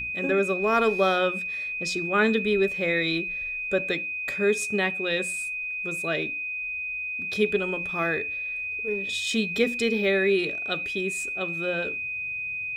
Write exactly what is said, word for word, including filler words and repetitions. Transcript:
And there was a lot of love, and she wanted to be with Harry, but the cursed necklace was, like, keeping them apart. Right. She gifted Harry a piece of the